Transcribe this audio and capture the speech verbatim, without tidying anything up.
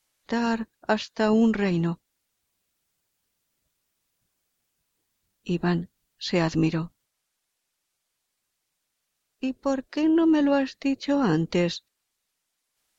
dar hasta un reino. Iván se admiró. —¿Y por qué no me lo has dicho antes?